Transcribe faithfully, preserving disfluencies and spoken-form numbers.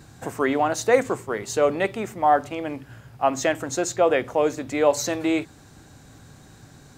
for free, you want to stay for free. So Nikki from our team in um, San Francisco, they closed a deal. Cindy